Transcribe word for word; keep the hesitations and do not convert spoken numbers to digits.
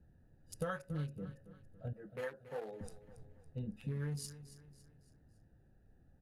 Stark naked, under bare poles, in purest